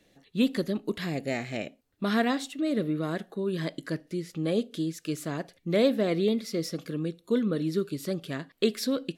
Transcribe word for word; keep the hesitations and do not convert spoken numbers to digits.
ये कदम उठाया गया है। महाराष्ट्र में रविवार को यहाँ इकतीस नए केस के साथ नए वेरिएंट से संक्रमित कुल मरीजों की संख्या एक सौ